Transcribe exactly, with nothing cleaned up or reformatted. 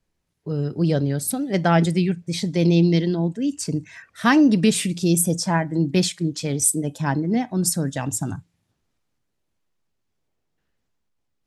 ııı, uyanıyorsun ve daha önce de yurt dışı deneyimlerin olduğu için hangi beş ülkeyi seçerdin beş gün içerisinde kendine, onu soracağım sana.